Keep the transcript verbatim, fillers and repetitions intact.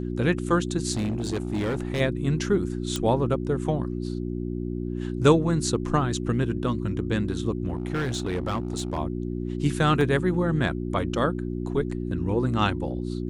that at first it seemed as if the earth had, in truth, swallowed up their forms. Though when surprise permitted Duncan to bend his look more curiously about the spot, he found it everywhere met by dark, quick, and rolling eyeballs,